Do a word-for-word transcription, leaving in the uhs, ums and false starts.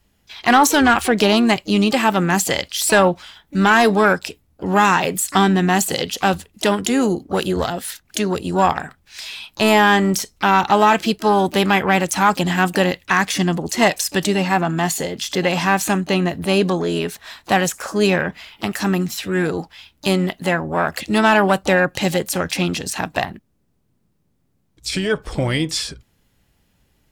And also not forgetting that you need to have a message. So my work rides on the message of don't do what you love, do what you are. And uh, a lot of people, they might write a talk and have good actionable tips, but do they have a message? Do they have something that they believe that is clear and coming through in their work, no matter what their pivots or changes have been? To your point,